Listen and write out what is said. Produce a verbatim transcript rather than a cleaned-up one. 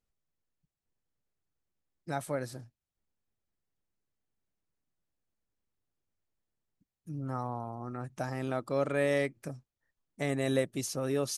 La fuerza. No, no estás en lo correcto. En el episodio